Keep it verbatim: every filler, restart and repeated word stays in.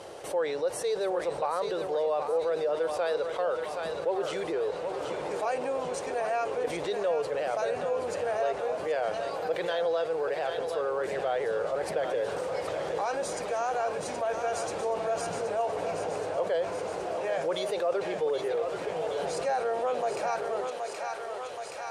For you, let's say there was a bomb to blow up over on the other side of the park. What would you do? If I knew it was going to happen. If you didn't know it was going to happen. If I didn't know it was going to happen. Like, yeah, like a nine eleven were to happen, sort of right nearby here, unexpected. Honest to God, I would do my best to go and rescue and help people. Okay. Yeah. What do you think other people would do? Scatter and run like cockroaches.